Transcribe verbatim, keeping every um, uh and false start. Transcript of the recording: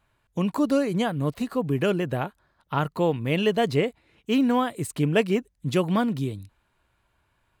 ᱩᱱᱠᱩ ᱫᱚ ᱤᱧᱟᱹᱜ ᱱᱚᱛᱷᱤ ᱠᱚ ᱵᱤᱰᱟᱹᱣ ᱞᱮᱫᱟ ᱟᱨ ᱠᱚ ᱢᱮᱱ ᱞᱮᱫᱟ ᱡᱮ ᱤᱧ ᱱᱚᱶᱟ ᱥᱠᱤᱢ ᱞᱟᱹᱜᱤᱫ ᱡᱳᱜᱢᱟᱱ ᱜᱤᱭᱟᱹᱧ ᱾